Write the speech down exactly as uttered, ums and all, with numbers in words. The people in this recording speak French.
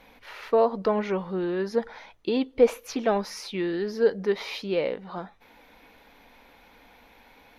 fort dangereuse et pestilentieuse de fièvre.